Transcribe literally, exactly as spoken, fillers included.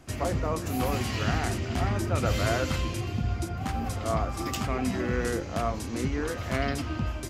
five thousand dollars grand. Ah, that's not that bad. Uh, six hundred um, mayor and